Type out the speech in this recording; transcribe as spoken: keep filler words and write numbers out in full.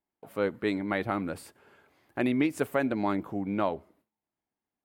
for being made homeless. And he meets a friend of mine called Noel.